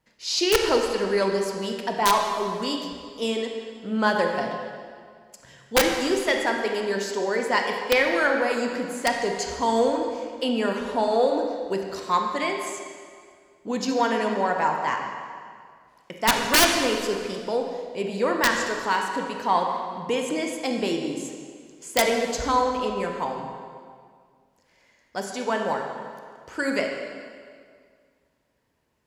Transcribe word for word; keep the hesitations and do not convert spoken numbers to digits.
She posted a reel this week about a week in motherhood. What if you said something in your stories that if there were a way you could set the tone in your home with confidence, would you want to know more about that? If that resonates with people, maybe your masterclass could be called Business and Babies, Setting the Tone in Your Home. Let's do one more. Prove it.